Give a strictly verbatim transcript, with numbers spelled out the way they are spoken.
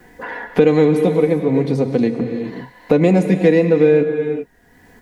Pero me gustó, por ejemplo, mucho esa película. También estoy queriendo ver.